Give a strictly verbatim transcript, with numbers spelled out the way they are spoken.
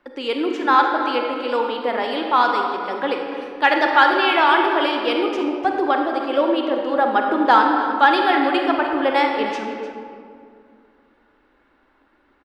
எண்ணூற்று நாற்பத்தி எட்டு கிலோமீட்டர் ரயில் பாதை திட்டங்களில் கடந்த பதினேழு ஆண்டுகளில் எண்ணூற்று முப்பத்து ஒன்பது கிலோமீட்டர் தூரம் மட்டும்தான் பணிகள் முடிக்கப்பட்டுள்ளன என்றும்